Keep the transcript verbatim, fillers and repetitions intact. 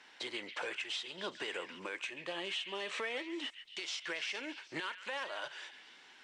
Did in purchasing a bit of merchandise, my friend? Discretion, not valor.